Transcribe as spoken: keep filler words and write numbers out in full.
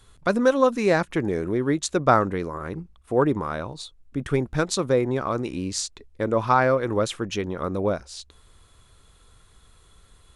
By the middle of the afternoon, we reached the boundary line, forty miles, between Pennsylvania on the east and Ohio and West Virginia on the west.